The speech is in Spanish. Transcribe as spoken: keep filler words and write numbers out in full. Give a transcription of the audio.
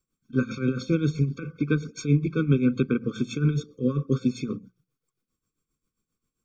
Las relaciones sintácticas se indican mediante preposiciones o aposición.